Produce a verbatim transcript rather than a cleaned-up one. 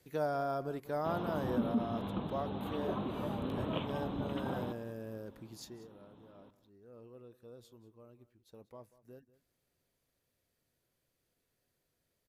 musica americana era Tupac, Eminem, eh, poi chi c'era gli altri? Oh, guarda che adesso non mi ricordo neanche più, c'era Puff Daddy.